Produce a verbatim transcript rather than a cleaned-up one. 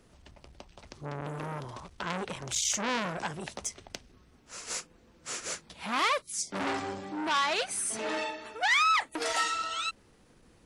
Oh, I am sure of it. Cat? Mice?